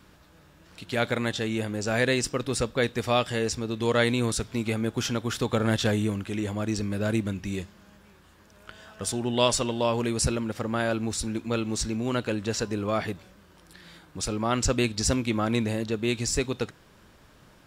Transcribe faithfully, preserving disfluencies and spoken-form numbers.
कि क्या करना चाहिए हमें। ज़ाहिर है इस पर तो सबका इत्तेफाक है, इसमें तो दो राय नहीं हो सकती कि हमें कुछ ना कुछ तो करना चाहिए, उनके लिए हमारी ज़िम्मेदारी बनती है। रसूलुल्लाह सल्लल्लाहु अलैहि वसल्लम ने फरमाया अल मुस्लिमून कल जसदिल वाहिद, मुसलमान सब एक जिस्म की मानिंद हैं, जब एक हिस्से को तक